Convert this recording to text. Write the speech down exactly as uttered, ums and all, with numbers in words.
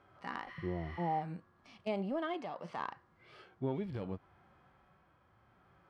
that. Yeah. Um, and you and I dealt with that. Well, we've dealt with